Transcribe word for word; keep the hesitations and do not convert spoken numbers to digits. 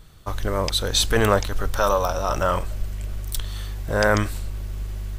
talking about. So it's spinning like a propeller like that now. Um,